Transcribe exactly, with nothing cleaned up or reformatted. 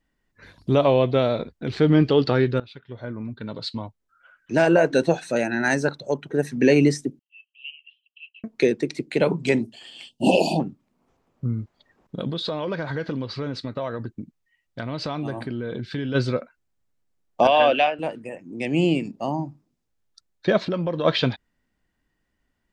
لا هو ده الفيلم اللي انت قلت عليه ده شكله حلو، ممكن ابقى اسمعه. لا لا، ده تحفة يعني، انا عايزك تحطه كده في البلاي ليست، تكتب كده والجن. مم. لا بص انا اقول لك على الحاجات المصريه اللي سمعتها وعجبتني. يعني مثلا عندك اه ال- الفيل الازرق، كان اه، حلو. لا لا، ج- جميل اه. في افلام برضو اكشن